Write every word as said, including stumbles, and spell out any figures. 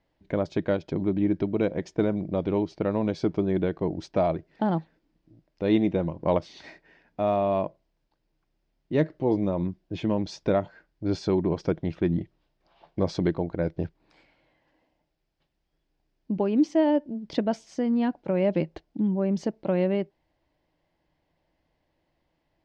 Teďka nás čeká ještě období, kdy to bude extrém na druhou stranu, než se to někde jako ustálí. Ano. To je jiný téma, ale a jak poznám, že mám strach ze soudu ostatních lidí? Na sobě konkrétně. Bojím se třeba se nějak projevit. Bojím se projevit